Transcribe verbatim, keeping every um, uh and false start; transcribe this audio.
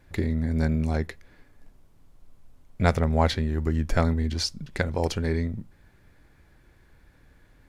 and then like, not that I'm watching you, but you telling me, just kind of alternating.